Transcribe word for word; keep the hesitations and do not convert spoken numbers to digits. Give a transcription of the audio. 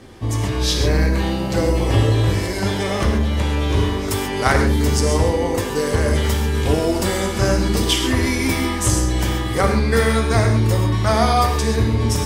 Shenandoah River, life is all there, older than the trees, younger than the mountains.